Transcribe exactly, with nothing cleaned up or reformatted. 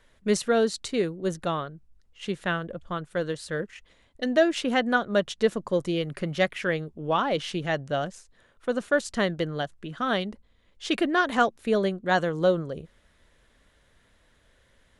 Miss Rose, too, was gone, she found upon further search, and though she had not much difficulty in conjecturing why she had thus, for the first time, been left behind, she could not help feeling rather lonely.